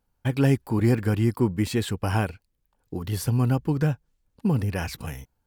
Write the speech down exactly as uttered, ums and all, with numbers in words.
ग्राहकलाई कुरियर गरिएको विशेष उपहार उनीसम्म नपुग्दा म निराश भएँ।